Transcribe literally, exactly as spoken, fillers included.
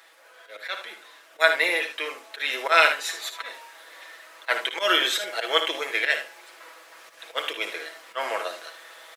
You are happy? One nil, two, three, one. It's okay. And tomorrow you say, I want to win the game. I want to win the game. No more than that.